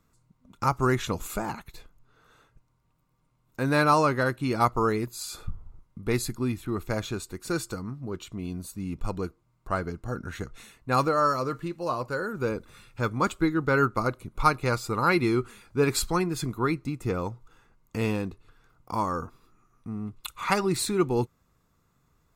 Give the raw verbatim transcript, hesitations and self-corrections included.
operational fact. And that oligarchy operates basically through a fascistic system, which means the public-private partnership. Now, there are other people out there that have much bigger, better bod- podcasts than I do that explain this in great detail and are mm, highly suitable